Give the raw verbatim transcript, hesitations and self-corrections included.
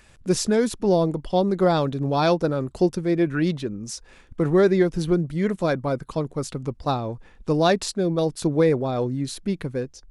The snows belong upon the ground in wild and uncultivated regions, but where the earth has been beautified by the conquest of the plough, the light snow melts away while you speak of it.